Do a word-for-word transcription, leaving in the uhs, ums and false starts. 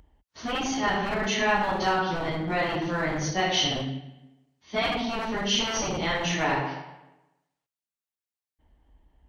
Please have your travel document ready for inspection. Thank you for choosing Amtrak.